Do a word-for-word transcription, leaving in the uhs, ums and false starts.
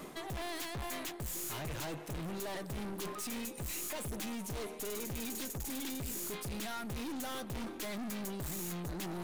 हाय हाय तू लै दी गुच्ची कसदी जे तेरी जुत्ती कुचियां दी ला दूं तैनू